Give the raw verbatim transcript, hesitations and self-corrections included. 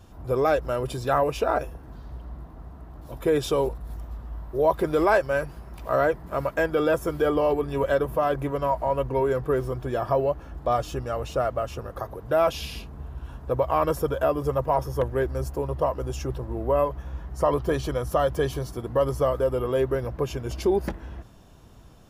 the light, man, which is Yahawashi. Okay, so walk in the light, man. All right, I'm going to end the lesson there, Lord, when you were edified, giving all honor, glory, and praise unto Yahweh, Ba'ashim Yahawashi, Ba'ashim Yakakwadash. Double honors to the elders and apostles of great millstone who taught me this truth and rule well. Salutation and citations to the brothers out there that are laboring and pushing this truth.